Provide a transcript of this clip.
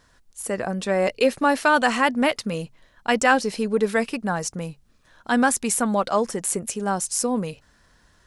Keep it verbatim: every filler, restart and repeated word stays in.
said Andrea. "If my father had met me, I doubt if he would have recognized me. I must be somewhat altered since he last saw me."